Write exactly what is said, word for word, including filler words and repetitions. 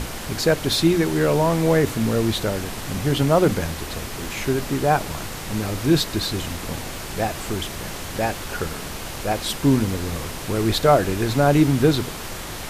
except to see that we are a long way from where we started. And here's another bend to take. Or should it be that one? And now this decision point, that first bend, that curve, that spoon in the road, where we started, is not even visible.